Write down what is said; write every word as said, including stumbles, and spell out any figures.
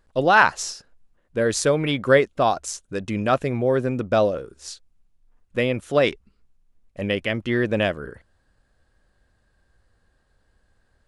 Alas, there are so many great thoughts that do nothing more than the bellows. They inflate and make emptier than ever.